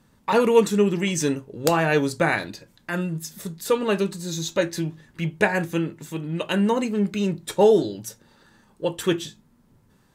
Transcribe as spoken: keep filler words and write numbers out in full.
I would want to know the reason why I was banned. And for someone like Doctor Disrespect to be banned for, for and not even being told what Twitch